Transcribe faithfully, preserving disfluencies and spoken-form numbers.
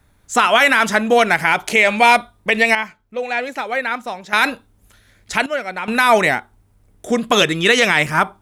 สระว่ายน้ำชั้นบนนะครับเคลมว่าเป็นยังไงโรงแรมมีสระว่ายน้ำสองชั้นชั้นบนกับน้ำเน่าเนี่ยคุณเปิดอย่างนี้ได้ยังไงครับ